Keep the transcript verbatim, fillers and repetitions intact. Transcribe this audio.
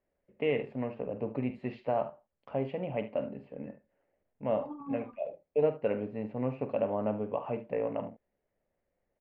で、その人が独立した会社に入ったんですよね。まあ、なんか、ここだったら別にその人から学べば入ったような